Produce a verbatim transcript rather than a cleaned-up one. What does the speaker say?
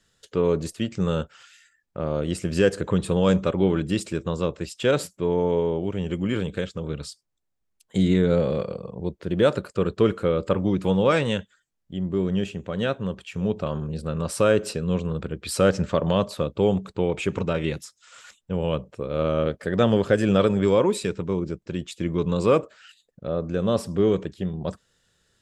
что действительно, если взять какую-нибудь онлайн-торговлю десять лет назад и сейчас, то уровень регулирования, конечно, вырос. И вот ребята, которые только торгуют в онлайне, им было не очень понятно, почему там, не знаю, на сайте нужно, например, писать информацию о том, кто вообще продавец. Вот. Когда мы выходили на рынок Беларуси, это было где-то три-четыре года назад, для нас было таким